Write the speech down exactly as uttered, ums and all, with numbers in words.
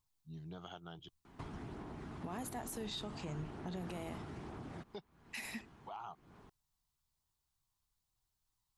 You've never had Nigeria. Why is that so shocking? I don't get it. Wow.